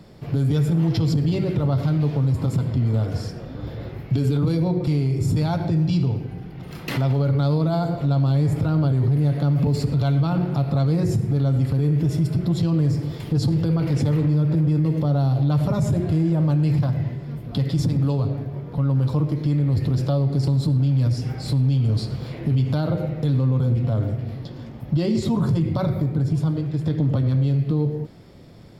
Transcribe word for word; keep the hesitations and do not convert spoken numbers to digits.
Desde hace mucho se viene trabajando con estas actividades. Desde luego que se ha atendido la gobernadora, la maestra María Eugenia Campos Galván, a través de las diferentes instituciones. Es un tema que se ha venido atendiendo para la frase que ella maneja, que aquí se engloba con lo mejor que tiene nuestro estado, que son sus niñas, sus niños, evitar el dolor evitable. De ahí surge y parte precisamente este acompañamiento